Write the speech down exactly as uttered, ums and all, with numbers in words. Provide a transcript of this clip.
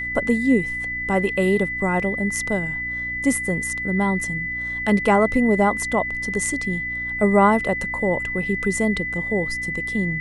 But the youth, by the aid of bridle and spur, distanced the mountain, and galloping without stop to the city, arrived at the court where he presented the horse to the king.